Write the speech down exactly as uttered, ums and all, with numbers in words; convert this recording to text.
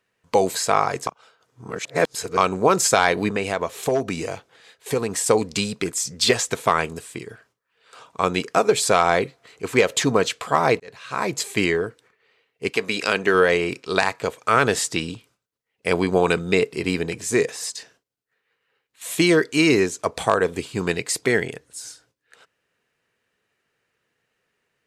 both sides. On one side, we may have a phobia, feeling so deep it's justifying the fear. On the other side, if we have too much pride that hides fear, it can be under a lack of honesty, and we won't admit it even exists. Fear is a part of the human experience.